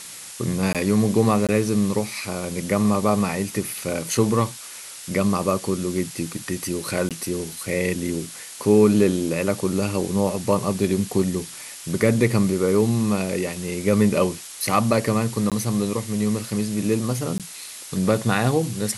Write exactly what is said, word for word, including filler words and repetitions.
كنا يوم الجمعة ده لازم نروح آه، نتجمع بقى مع عيلتي في في شبرا. نجمع بقى كله، جدي وجدتي وخالتي وخالي وكل العيلة كلها، ونقعد بقى نقضي اليوم كله. بجد كان بيبقى يوم آه، يعني جامد قوي. ساعات بقى كمان كنا مثلا بنروح من يوم الخميس بالليل مثلا، ونبات معاهم، نصحى